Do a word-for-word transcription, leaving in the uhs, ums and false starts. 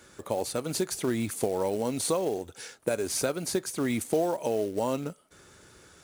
Call seven six three, four oh one, SOLD. That is seven six three, four oh one,